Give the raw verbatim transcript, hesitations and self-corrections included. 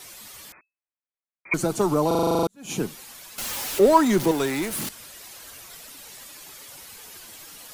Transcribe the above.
Because that's a relative position. Or you believe